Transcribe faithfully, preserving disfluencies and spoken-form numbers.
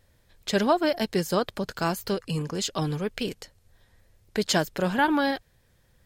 Черговий епізод подкасту English on Repeat. Під час програми